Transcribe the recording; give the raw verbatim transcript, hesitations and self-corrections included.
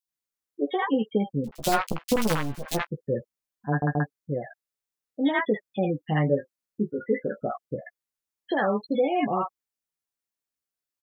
You can't be thinking about performing the episode as self-care, and not just any kind of superficial self-care. So today I'm off